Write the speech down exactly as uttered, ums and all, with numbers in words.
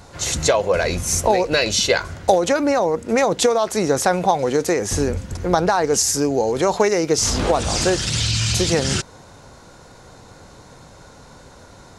叫回来一次，哦、那, 那一下，哦，我觉得没有没有救到自己的三矿，我觉得这也是蛮大的一个失误、哦。我觉得灰的一个习惯哦，这之前